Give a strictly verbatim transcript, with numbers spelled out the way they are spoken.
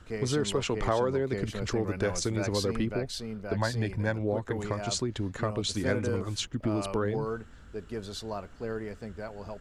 Was there a special power there that could control the destinies of other people, that might make men walk unconsciously to accomplish the ends of an unscrupulous brain? That gives us a lot of clarity. I think that will help